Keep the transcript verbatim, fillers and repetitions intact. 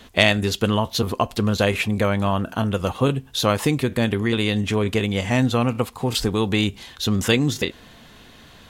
and there's been lots of optimization going on under the hood. So I think you're going to really enjoy getting your hands on it. Of course, there will be some things that